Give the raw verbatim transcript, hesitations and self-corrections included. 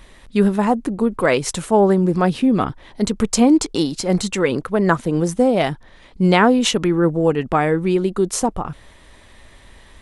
You have had the good grace to fall in with my humour, and to pretend to eat and to drink when nothing was there. Now you shall be rewarded by a really good supper.